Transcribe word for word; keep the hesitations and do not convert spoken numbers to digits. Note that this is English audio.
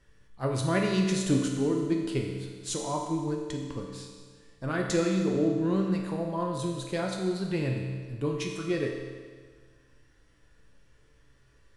I was mighty anxious to explore the big caves, so off we went to the place. And I tell you, the old ruin they call Montezuma's castle is a dandy, and don't you forget it.